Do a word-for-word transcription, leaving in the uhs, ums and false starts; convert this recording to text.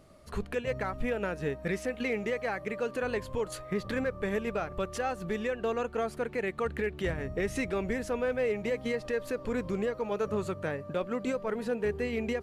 खुद के लिए काफी अनाज है। रिसेंटली इंडिया के एग्रीकल्चरल एक्सपोर्ट्स हिस्ट्री में पहली बार पचास बिलियन डॉलर क्रॉस करके रिकॉर्ड क्रिएट किया है। ऐसी गंभीर समय में इंडिया की ये स्टेप से पूरी दुनिया को मदद हो सकता है। डब्ल्यूटीओ परमिशन देते ही इंडिया